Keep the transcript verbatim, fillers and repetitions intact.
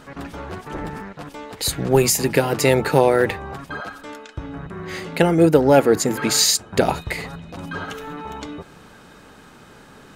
Just wasted a goddamn card. Cannot move the lever, it seems to be stuck.